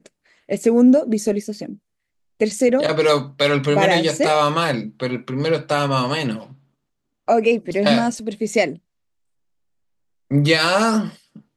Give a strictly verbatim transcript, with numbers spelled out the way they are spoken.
El segundo, visualización. Ya, Tercero, pero, pero el primero ya balance. estaba mal, pero el primero estaba más o menos. Ok, pero es más superficial. Ya,